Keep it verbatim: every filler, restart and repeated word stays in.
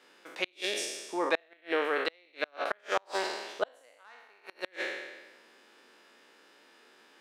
of patients who were bedridden over a day, developed pressure ulcers. Let's say I think that there's